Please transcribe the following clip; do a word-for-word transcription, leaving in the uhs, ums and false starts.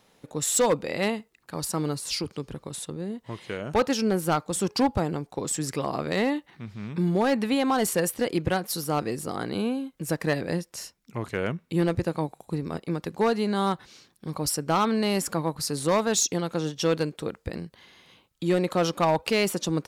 preko sobe, kao samo nas šutnu preko sobe, okay. potežu nas za kosu, čupaju nam kosu iz glave, mm-hmm. moje dvije male sestre i brat su zavezani za krevet. Okay. I ona pita kao kako ima, imate godina, kao sedamnaest, kao kako se zoveš, i ona kaže Jordan Turpin. I oni kažu kao ok, sad ćemo